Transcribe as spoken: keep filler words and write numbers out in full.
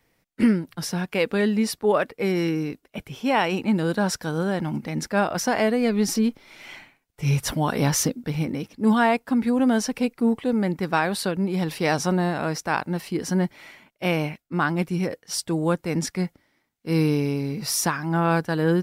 Og så har Gabriel lige spurgt, øh, at det her er egentlig noget, der er skrevet af nogle danskere. Og så er det, jeg vil sige, det tror jeg simpelthen ikke. Nu har jeg ikke computer med, så kan jeg ikke google, men det var jo sådan i halvfjerdserne og i starten af firserne, at mange af de her store danske øh, sangere, der lavede